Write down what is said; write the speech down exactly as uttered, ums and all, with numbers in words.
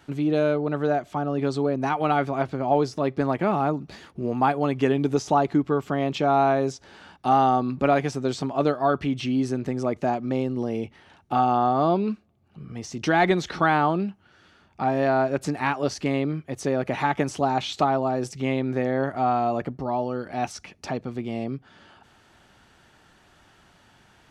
Vita whenever that finally goes away, and that one I've, I've always like been like, oh, I well, might want to get into the Sly Cooper franchise. Um, but like I said, there's some other R P Gs and things like that mainly. Um, let me see, Dragon's Crown. I uh, that's an Atlas game. It's a like a hack and slash stylized game there, uh, like a brawler-esque type of a game.